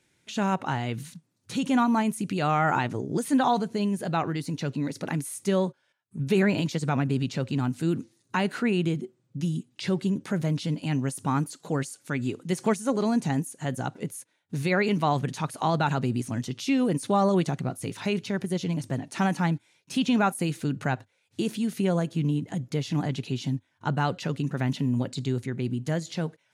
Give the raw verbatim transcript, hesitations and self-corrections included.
workshop. I've taken online C P R. I've listened to all the things about reducing choking risk, but I'm still very anxious about my baby choking on food. I created the Choking Prevention and Response course for you. This course is a little intense, heads up. It's very involved, but it talks all about how babies learn to chew and swallow. We talk about safe high chair positioning. I spent a ton of time teaching about safe food prep. If you feel like you need additional education about choking prevention and what to do if your baby does choke,